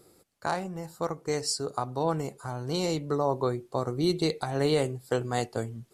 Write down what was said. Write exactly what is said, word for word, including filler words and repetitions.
Kaj ne forgesu aboni al niaj blogoj por vidi aliajn filmetojn.